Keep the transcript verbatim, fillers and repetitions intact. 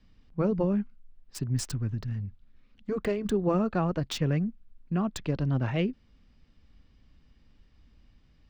"Well, boy," said Mister Witherdale, "you came to work out that shilling, not to get another hay."